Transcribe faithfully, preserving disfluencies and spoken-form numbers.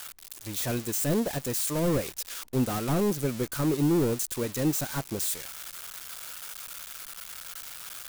We shall descend at a slow rate, and our lungs will become inured to a denser atmosphere.